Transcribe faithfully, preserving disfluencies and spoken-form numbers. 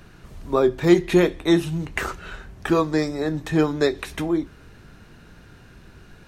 My paycheck isn't c- coming until next week.